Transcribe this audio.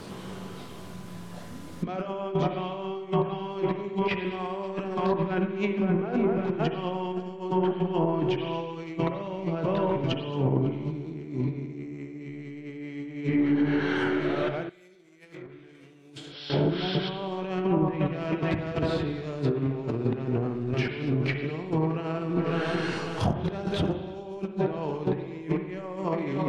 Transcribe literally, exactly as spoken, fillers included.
مرا جای کنارت ولی من کجا تو جایگاهت کجایی ندارم دیگر ترسی از مردنم چون کنارم خودت قول دادی بیایی